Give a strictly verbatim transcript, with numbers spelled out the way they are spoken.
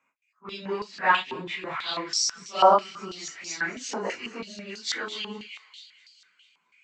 We moved back into the house, as well as include his parents, so that we could mutually